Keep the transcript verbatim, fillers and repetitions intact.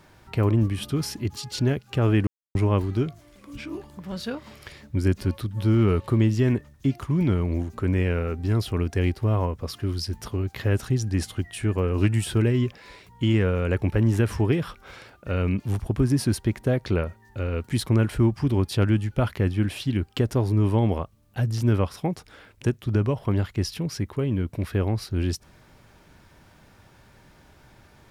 Caroline Bustos et Titina Carvello. Bonjour à vous deux. Bonjour. Bonjour. Vous êtes toutes deux comédiennes et clowns. On vous connaît bien sur le territoire parce que vous êtes créatrices des structures Rue du Soleil et la compagnie Zafourir. Vous proposez ce spectacle puisqu'on a le feu aux poudres au tiers-lieu du parc à Dieulefit le quatorze novembre à dix-neuf heures trente. Peut-être tout d'abord, première question, c'est quoi une conférence gestion ?